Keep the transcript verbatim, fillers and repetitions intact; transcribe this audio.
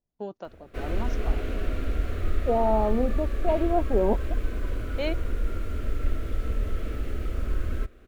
通ったとかってありますか？いやー、めちゃくちゃありますよ。え